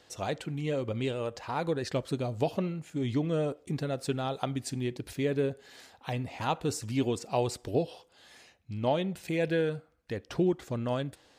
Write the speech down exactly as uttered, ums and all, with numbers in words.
Das Reitturnier über mehrere Tage oder ich glaube sogar Wochen für junge, international ambitionierte Pferde. Ein Herpesvirus-Ausbruch. Neun Pferde, der Tod von neun